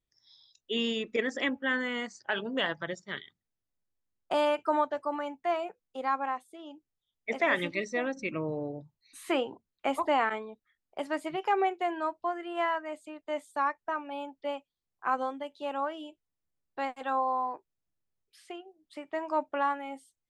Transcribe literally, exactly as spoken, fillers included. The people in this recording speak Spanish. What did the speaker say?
¿Y tienes en planes algún viaje para este año? Eh, como te comenté, ir a Brasil, ¿Este año quieres ir a específica, Brasil o...? sí, este Ok. año. Específicamente no podría decirte exactamente a dónde quiero ir, pero sí, sí tengo planes